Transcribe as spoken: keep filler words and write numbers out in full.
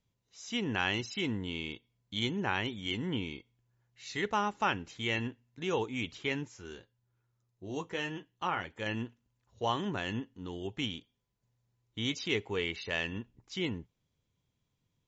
信男信女，淫男淫女，十八梵天，六欲天子，无根二根，黄门奴婢，一切鬼神尽。